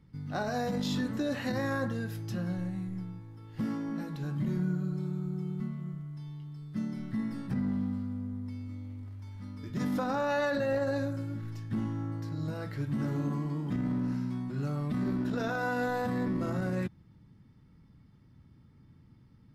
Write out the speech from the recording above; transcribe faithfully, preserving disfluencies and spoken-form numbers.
I shook the hand of time, and I knew that if I lived till I could no longer climb my